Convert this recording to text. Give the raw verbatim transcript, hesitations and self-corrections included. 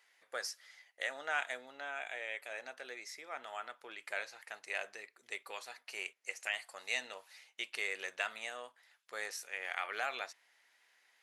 Pues en una, en una eh, cadena televisiva no van a publicar esas cantidades de, de cosas que están escondiendo y que les da miedo pues eh, hablarlas.